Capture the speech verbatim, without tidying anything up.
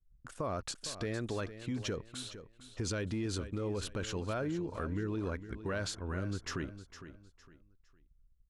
thoughts stand like cue jokes. His ideas of no especial value are merely like the grass around the tree.